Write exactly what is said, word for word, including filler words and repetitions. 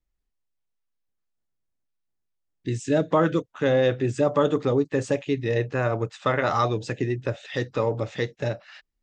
بالذات برضك بالذات برضك لو انت ساكن، يعني انت متفرق عنهم، ساكن انت في حته وهم في حته،